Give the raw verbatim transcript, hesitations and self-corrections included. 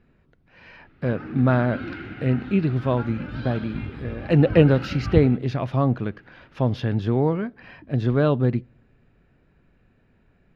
Uh, maar in ieder geval die, bij die... Uh, en, en dat systeem is afhankelijk van sensoren. En zowel bij die